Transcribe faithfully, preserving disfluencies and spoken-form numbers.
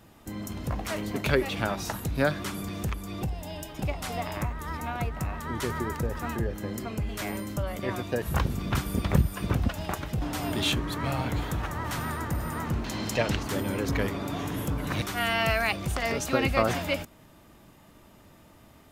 The coach house, yeah? To get to there, you can either... You go through the thirty-three, I think. Come here and follow it down. Go for thirty. Bishop's Park. Down this way now, let's go. Uh, right, so, so do you want to go to fifty?